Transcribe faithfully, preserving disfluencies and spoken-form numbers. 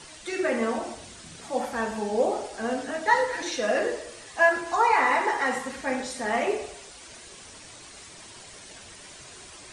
Du bueno, por favor, um, uh, dankeschön. Um, I am, as the French say,